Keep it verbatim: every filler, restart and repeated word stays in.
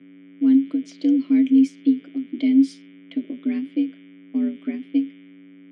One could still hardly speak of dense, topographic, orographic,